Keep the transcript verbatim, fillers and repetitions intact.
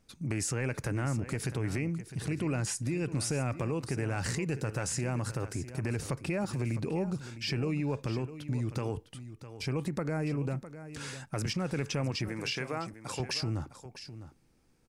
בישראל הקטנה, מוקפת אויבים, החליטו להסדיר את נושא ההפלות כדי להאחיד את התעשייה המחתרתית, כדי לפקח ולדאוג שלא יהיו הפלות מיותרות, שלא תיפגע הילודה. אז בשנת אלף תשע מאות שבעים ושבע, החוק שונה.